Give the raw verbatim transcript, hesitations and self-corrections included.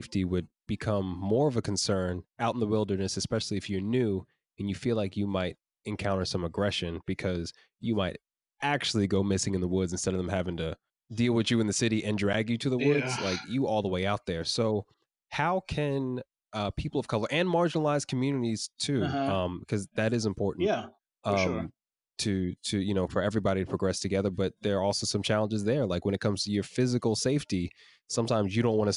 safety would become more of a concern out in the wilderness, especially if you're new and you feel like you might encounter some aggression because you might actually go missing in the woods instead of them having to deal with you in the city and drag you to the woods, yeah. like you all the way out there. So how can uh, people of color and marginalized communities too, uh-huh. um, because that is important. Yeah, for um, sure. to, to, you know, for everybody to progress together, but there are also some challenges there. Like when it comes to your physical safety, sometimes you don't want to